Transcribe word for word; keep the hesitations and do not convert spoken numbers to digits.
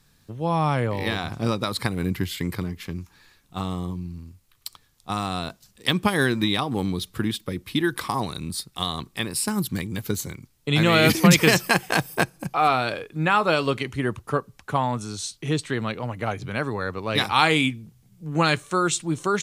Wild. Yeah, I thought that was kind of an interesting connection. Um, uh, Empire, the album, was produced by Peter Collins, um, and it sounds magnificent. And you I know, mean, that's funny because uh, now that I look at Peter Collins' history, I'm like, oh my God, he's been everywhere. But like, yeah. I, when I first, we first